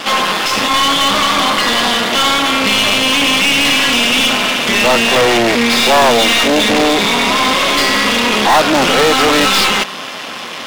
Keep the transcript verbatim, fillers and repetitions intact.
Dakle, u plavom kubu Adnan Ređević